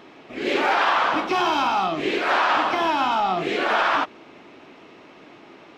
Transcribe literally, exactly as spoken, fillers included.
Ikaw! Ikaw! Ikaw! Ikaw!